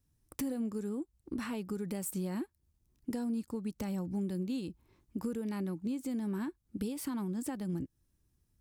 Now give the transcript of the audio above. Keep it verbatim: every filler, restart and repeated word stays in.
धोरोमगुरु भाई गुरुदासजीआ गावनि कबितायाव बुंदों दि गुरु नानकनि जोनोमा बे सानावनो जादोंमोन।